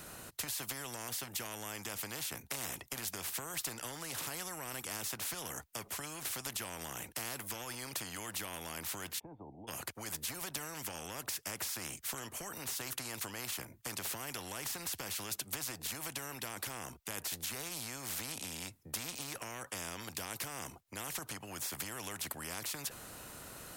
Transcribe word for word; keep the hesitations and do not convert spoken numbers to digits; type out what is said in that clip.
to severe loss of jawline definition. And it is the first and only hyaluronic acid filler approved for the jawline. Add volume to your jawline for a chiseled look with Juvederm Volux X C. For important safety information and to find a licensed specialist, visit Juvederm dot com. That's J U V E D E R M dot com. Not for people with severe allergic reactions.